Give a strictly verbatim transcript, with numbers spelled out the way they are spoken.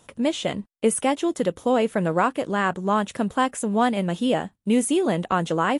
mission is scheduled to deploy from the Rocket Lab Launch Complex one in Mahia, New Zealand on July